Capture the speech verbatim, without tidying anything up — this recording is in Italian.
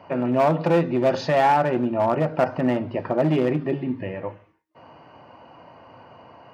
Erano inoltre diverse aree minori appartenenti a cavalieri dell'impero.